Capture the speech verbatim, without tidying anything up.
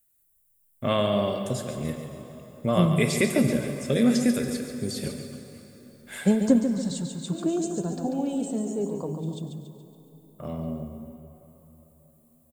ああ、確かにね。まあ、え、しうん。てたんじゃないそれはしてたでしょ、むしろ。えーでも、でもさ、しょ職員室が遠い先生とかもいるじゃん。ああ、